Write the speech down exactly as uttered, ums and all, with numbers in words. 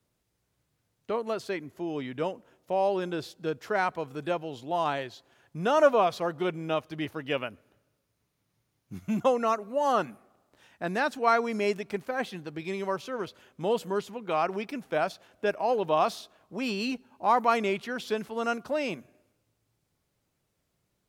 Don't let Satan fool you. Don't fall into the trap of the devil's lies. None of us are good enough to be forgiven. No, not one. And that's why we made the confession at the beginning of our service. Most merciful God, we confess that all of us, we are by nature sinful and unclean.